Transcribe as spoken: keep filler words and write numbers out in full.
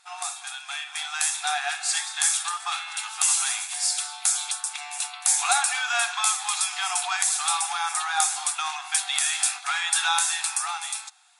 And made me late and I had six dicks for a boat to the Philippines. Well, I knew that boat wasn't gonna wait, so I wound her out for a dollar fifty-eight and prayed that I didn't run into